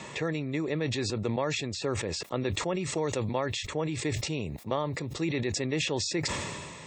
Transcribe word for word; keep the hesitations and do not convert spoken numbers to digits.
turning new images of the Martian surface. On the twenty-fourth of March twenty fifteen, M O M completed its initial six